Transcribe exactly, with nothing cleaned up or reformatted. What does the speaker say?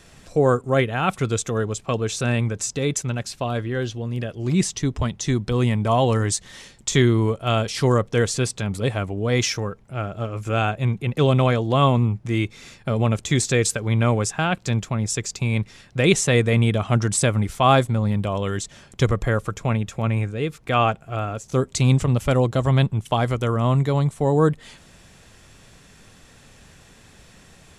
report right after the story was published saying that states in the next five years will need at least two point two billion dollars to uh, shore up their systems. They have way short uh, of that. In, in Illinois alone, the uh, one of two states that we know was hacked in twenty sixteen, they say they need one hundred seventy-five million dollars to prepare for twenty twenty. They've got uh, thirteen from the federal government and five of their own going forward.